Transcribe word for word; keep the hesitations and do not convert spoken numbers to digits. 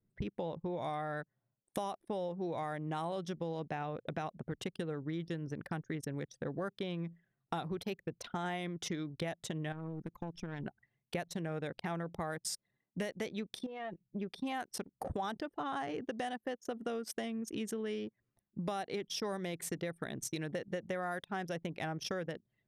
people who are thoughtful, who are knowledgeable about, about the particular regions and countries in which they're working, uh, who take the time to get to know the culture and get to know their counterparts, that, that you can't, you can't sort of quantify the benefits of those things easily, but it sure makes a difference. You know, that, that there are times, I think, and I'm sure that